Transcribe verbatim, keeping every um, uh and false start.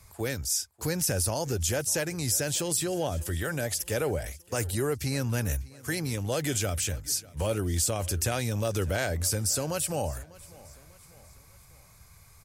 Quince. Quince has all the jet-setting essentials you'll want for your next getaway, like European linen, premium luggage options, buttery soft Italian leather bags, and so much more.